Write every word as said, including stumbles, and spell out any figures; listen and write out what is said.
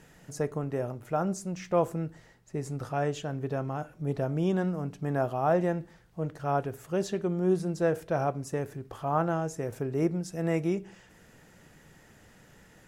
sekundären Pflanzenstoffen. Sie sind reich an Vitaminen und Mineralien und gerade frische Gemüsesäfte haben sehr viel Prana, sehr viel Lebensenergie.